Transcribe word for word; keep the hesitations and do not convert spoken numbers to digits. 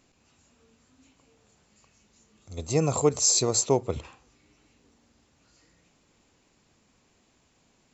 где находится севастополь